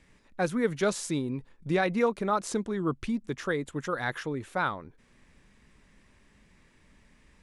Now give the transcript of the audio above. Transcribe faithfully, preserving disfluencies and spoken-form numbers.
As we have just seen, the ideal cannot simply repeat the traits which are actually found.